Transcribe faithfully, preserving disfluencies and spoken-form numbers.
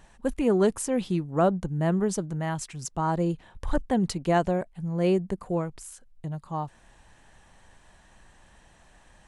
With the elixir, he rubbed the members of the master's body, put them together, and laid the corpse in a coffin.